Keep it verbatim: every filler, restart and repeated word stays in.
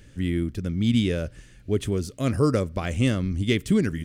interview to the media, which was unheard of by him. He gave two interviews